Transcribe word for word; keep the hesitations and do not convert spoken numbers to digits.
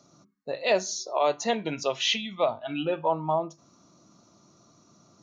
The S are attendants of Shiva and live on Mount